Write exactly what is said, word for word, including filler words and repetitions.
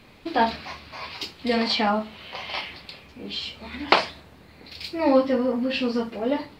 Вот так. Для начала. Еще раз. Ну вот я вышел за поле.